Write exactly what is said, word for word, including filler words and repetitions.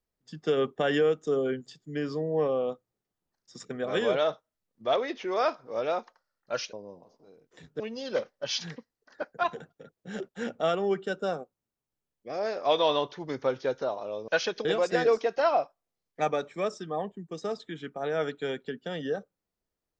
Petite euh, paillote, euh, une petite maison, euh, ce serait Bah merveilleux. voilà. Bah oui, tu vois, voilà. Achetez non, non, c'est- une île. Achetez- Allons au Qatar. Bah ouais. Oh non, non, tout, mais pas le Qatar. Alors, achète, on D'ailleurs, va bien c'est... aller au Qatar? Ah bah tu vois, c'est marrant que tu me poses ça parce que j'ai parlé avec euh, quelqu'un hier